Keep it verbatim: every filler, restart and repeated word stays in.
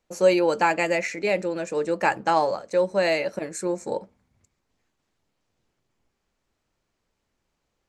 所以我大概在十点钟的时候就赶到了，就会很舒服。